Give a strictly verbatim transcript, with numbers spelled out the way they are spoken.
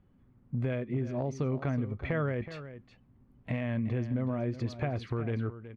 that is also kind of a parrot and has memorized his password and